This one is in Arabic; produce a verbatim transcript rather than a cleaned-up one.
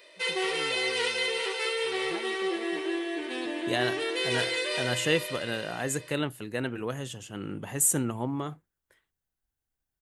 يعني انا انا شايف، انا عايز اتكلم في الجانب الوحش عشان بحس ان هما